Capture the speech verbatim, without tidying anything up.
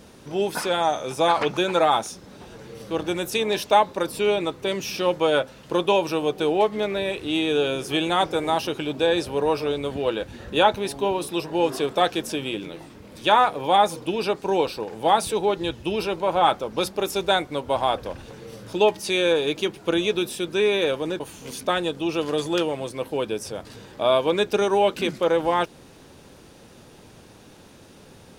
Відбувся за один раз. Координаційний штаб працює над тим, щоб продовжувати обміни і звільняти наших людей з ворожої неволі. Як військовослужбовців, так і цивільних. Я вас дуже прошу, вас сьогодні дуже багато, безпрецедентно багато. Хлопці, які приїдуть сюди, вони в стані дуже вразливому знаходяться. Вони три роки переважно